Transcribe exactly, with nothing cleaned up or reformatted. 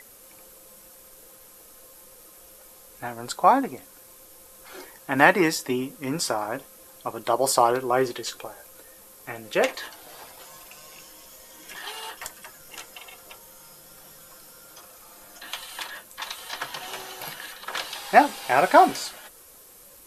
Now everyone's quiet again. And that is the inside of a double-sided Laserdisc player. And eject. Now, out it comes.